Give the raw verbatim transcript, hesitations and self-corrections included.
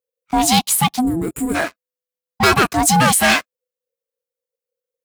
藤木咲の幕はまだ閉じないさ。